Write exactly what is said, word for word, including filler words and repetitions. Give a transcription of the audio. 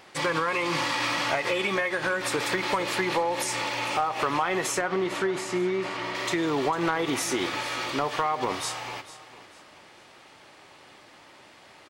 It's been running at eighty megahertz with three point three volts uh, from minus seventy-three C to one ninety C. No problems.